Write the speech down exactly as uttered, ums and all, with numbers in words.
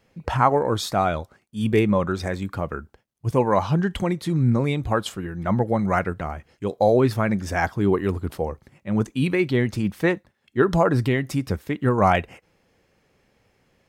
Power or style, eBay Motors has you covered. With over one hundred twenty-two million parts for your number one ride or die, you'll always find exactly what you're looking for. And with eBay Guaranteed Fit, your part is guaranteed to fit your ride